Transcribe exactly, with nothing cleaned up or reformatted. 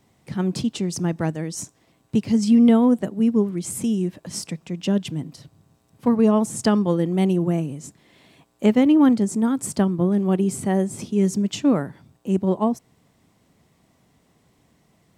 Come, teachers, my brothers, because you know that we will receive a stricter judgment. For we all stumble in many ways. If anyone does not stumble in what he says, he is mature, able also